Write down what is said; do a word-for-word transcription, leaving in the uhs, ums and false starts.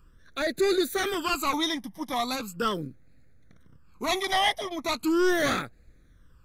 I told you some of us are willing to put our lives down. Wengine wetu mutatuua.